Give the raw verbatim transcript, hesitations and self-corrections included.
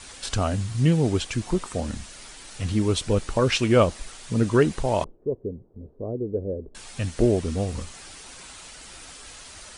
This time Numa was too quick for him, and he was but partially up when a great paw struck him on the side of the head and bowled him over.